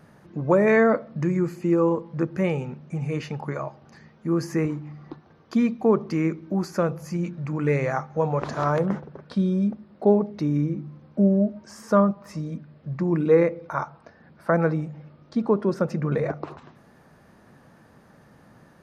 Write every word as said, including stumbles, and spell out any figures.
Where do you feel the pain in Haitian Creole? You will say, Ki kote ou senti douleur? One more time. Ki kote ou senti douleur? Finally, Ki kote ou senti douleur?